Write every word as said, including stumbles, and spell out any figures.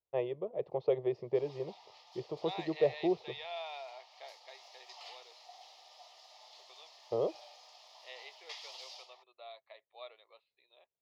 Parnaíba, aí tu consegue ver isso em Teresina. E se tu for ah, seguir é, o percurso... É, isso aí a... Caipora. Qual é o nome? Hã? É, esse é o fenômeno da caipora, o negócio assim, não é?